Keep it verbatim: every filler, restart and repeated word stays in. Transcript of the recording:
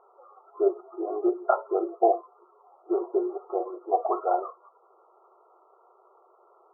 se extiende hacia el O desde este mismo colgado.